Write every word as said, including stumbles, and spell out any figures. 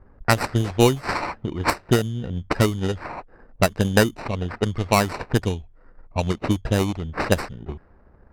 As for his voice, it was thin and toneless, like the notes on his improvised fiddle, on which he played incessantly.